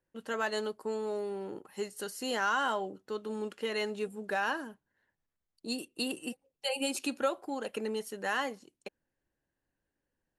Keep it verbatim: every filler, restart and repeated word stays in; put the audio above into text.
trabalhando com rede social, todo mundo querendo divulgar. E, e, e tem gente que procura aqui na minha cidade.